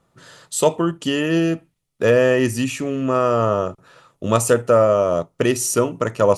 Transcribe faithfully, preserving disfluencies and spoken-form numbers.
só porque é, existe uma, uma certa pressão para que ela